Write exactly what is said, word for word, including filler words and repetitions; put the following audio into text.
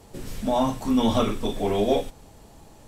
マークのあるところを